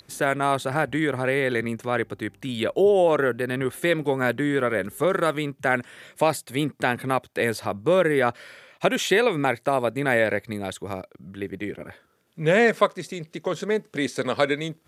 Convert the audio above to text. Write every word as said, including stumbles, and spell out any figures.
Så här dyr har elen inte varit på typ tio år. Den är nu fem gånger dyrare än förra vintern, fast vintern knappt ens har börjat. Har du själv märkt av att dina elräkningar skulle ha blivit dyrare? Nej, faktiskt inte. I konsumentpriserna har den inte